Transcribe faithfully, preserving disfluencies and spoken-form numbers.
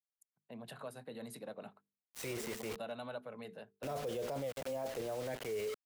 Hay muchas cosas que yo ni siquiera conozco. Sí, Y sí, mi sí. computadora no me lo permite. No, pues yo también tenía, tenía una que